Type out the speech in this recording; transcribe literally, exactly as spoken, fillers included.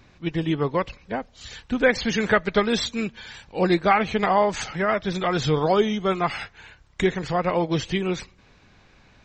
bitte lieber Gott, ja. Du wächst zwischen Kapitalisten, Oligarchen auf, ja, das sind alles Räuber nach Kirchenvater Augustinus.